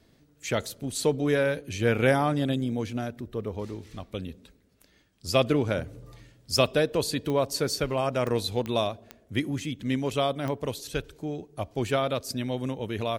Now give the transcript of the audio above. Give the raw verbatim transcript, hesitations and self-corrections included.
však způsobuje, že reálně není možné tuto dohodu naplnit. Za druhé, za této situace se vláda rozhodla využít mimořádného prostředku a požádat sněmovnu o vyhlášení